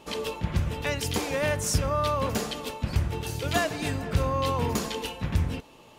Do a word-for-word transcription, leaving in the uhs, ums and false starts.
and spirit soars wherever you go.